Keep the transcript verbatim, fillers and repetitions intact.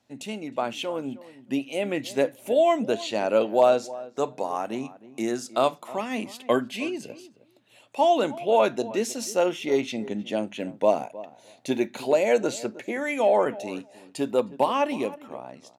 continued by showing the image that formed the shadow was the body is of Christ, or Jesus. Paul employed the disassociation conjunction but to declare the superiority to the body of Christ